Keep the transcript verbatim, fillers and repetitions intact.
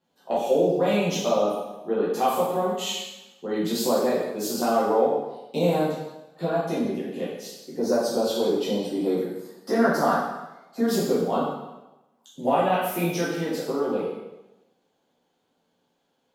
a whole range of really tough approach, where you're just like, hey, this is how I roll, and connecting with your kids, because that's the best way to change behavior. Dinner time. Here's a good one. Why not feed your kids early?